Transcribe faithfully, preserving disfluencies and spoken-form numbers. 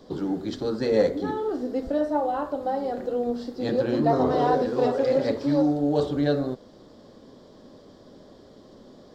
O que estou a dizer é que... Não, mas a diferença lá também entre um sítio e outro, também há diferença. É, é que o açoriano...